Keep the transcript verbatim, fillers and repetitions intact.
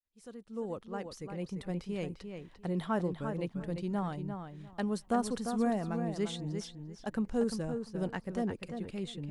He studied law at Leipzig in eighteen twenty-eight and in Heidelberg in eighteen twenty-nine, and was thus what is rare among musicians, a composer with an academic education.